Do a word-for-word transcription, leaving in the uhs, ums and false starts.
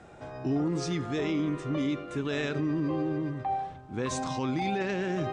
Und sie weint mit Tränen, west Cholile